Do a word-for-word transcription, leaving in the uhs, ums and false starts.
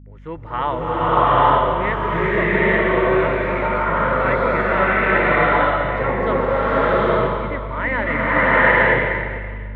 我说跑，我也不懂，来一个，这样子，一点嘛呀嘞。